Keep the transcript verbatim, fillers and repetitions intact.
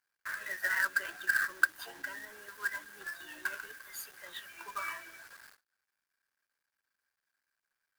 azahabwa igifungo kingana nibura n'igihe yari asigaje kubaho.